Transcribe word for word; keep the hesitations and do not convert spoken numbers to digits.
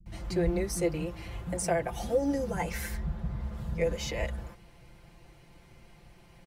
to a new city and started a whole new life. You're the shit.